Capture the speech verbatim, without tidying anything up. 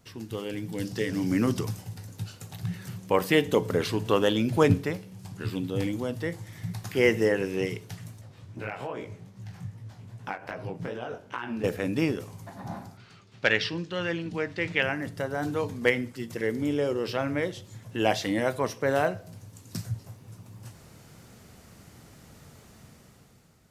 Presunto delincuente en un minuto. Por cierto, presunto delincuente, presunto delincuente, que desde Rajoy hasta Cospedal han defendido. Presunto delincuente que le han estado dando veintitrés mil euros al mes la señora Cospedal